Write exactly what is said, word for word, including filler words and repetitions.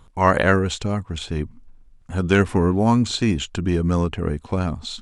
Our aristocracy had therefore long ceased to be a military class.